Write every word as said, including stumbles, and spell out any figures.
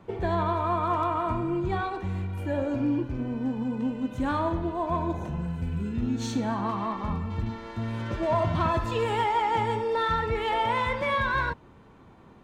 荡漾，怎不叫我回想？我怕见